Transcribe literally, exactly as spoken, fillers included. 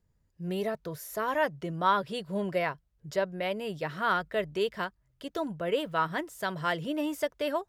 मेरा तो सारा दिमाग ही घूम गया जब मैंने यहाँ आकर देखा कि तुम बड़े वाहन संभाल ही नहीं सकते हो।